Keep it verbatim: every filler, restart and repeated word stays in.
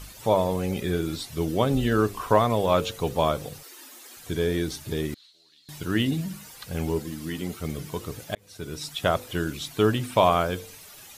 following is the one-year chronological Bible. Today is day three, and we'll be reading from the book of Exodus, chapters thirty-five